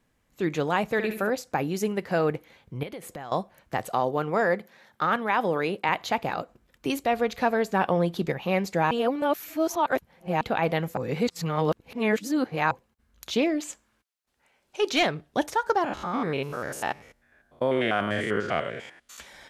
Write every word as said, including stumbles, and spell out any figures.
through July thirty-first by using the code KNITISPEL, that's all one word, on Ravelry at checkout. These beverage covers not only keep your hands dry, to identify. Cheers. Hey, Jim, let's talk about a hobby for a sec. Oh, yeah, make your topic.